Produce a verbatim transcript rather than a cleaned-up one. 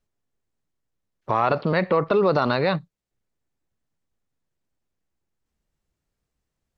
भारत में टोटल बताना क्या?